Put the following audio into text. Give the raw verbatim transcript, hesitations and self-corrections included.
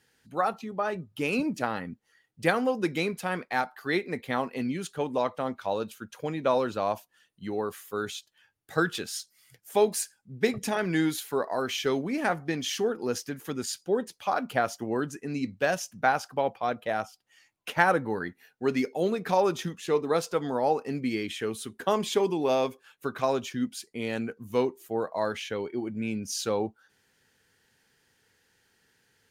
Brought to you by Game Time. Download the Game Time app, create an account, and use code LOCKEDONCollege for twenty dollars off your first purchase. Folks, big time news for our show. We have been shortlisted for the Sports Podcast Awards in the Best Basketball Podcast category. We're the only college hoop show. The rest of them are all N B A shows. So come show the love for college hoops and vote for our show. It would mean so